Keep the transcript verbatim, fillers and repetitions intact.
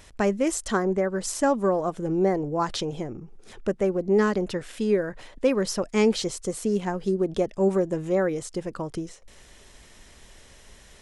By this time there were several of the men watching him, but they would not interfere. They were so anxious to see how he would get over the various difficulties.